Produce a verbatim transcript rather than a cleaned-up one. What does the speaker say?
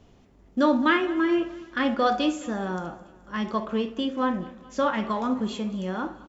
No, mine mine I got this uh I got creative one. So I got one question here.